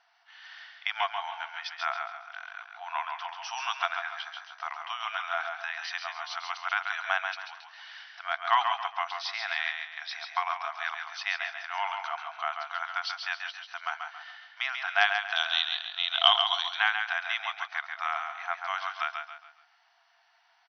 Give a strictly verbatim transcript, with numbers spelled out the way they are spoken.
Imago-ohjelmista, kun oli tullut sunnuntai-lähetykset, Taru Tujunen lähtee ja siinä on selvästi Radio Männestä, mutta tämä kauhutapaus, siihen ei, ja siihen palataan vielä, mutta siihen ei ole ollenkaan mukaan. Kyllä tässä tietysti tämä, miltä näyttää, niin, niin alkoi näyttää niin monta kertaa ihan toiselta.